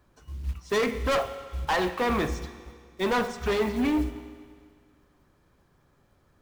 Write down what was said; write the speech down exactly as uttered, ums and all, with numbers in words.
said the alchemist in a strangely